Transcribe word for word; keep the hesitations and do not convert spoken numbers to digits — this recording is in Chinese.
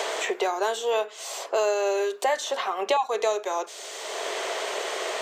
去钓，但是呃在池塘钓会钓的比较